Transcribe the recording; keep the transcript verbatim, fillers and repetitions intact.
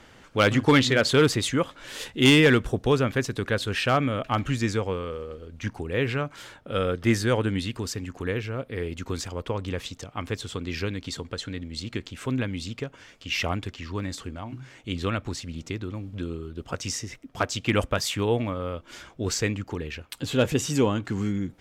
Voilà, du commun chez la seule, c'est sûr. Et elle propose en fait cette classe cham, en plus des heures euh, du collège, euh, des heures de musique au sein du collège et du conservatoire Guy Laffitte. En fait, ce sont des jeunes qui sont passionnés de musique, qui font de la musique, qui chantent, qui jouent un instrument, et ils ont la possibilité de, donc, de, de pratiquer, pratiquer leur passion euh, au sein du collège. Cela fait six ans hein, que vous